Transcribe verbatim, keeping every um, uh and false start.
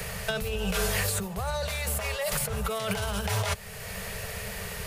আমি সুবালি সিলেকশন করা